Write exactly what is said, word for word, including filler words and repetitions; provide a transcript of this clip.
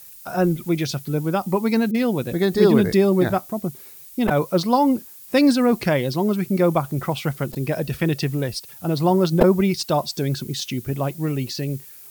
And we just have to live with that. But we're going to deal with it. We're going to deal we're with, gonna deal with yeah. that problem. You know, as long things are okay, as long as we can go back and cross-reference and get a definitive list, and as long as nobody starts doing something stupid like releasing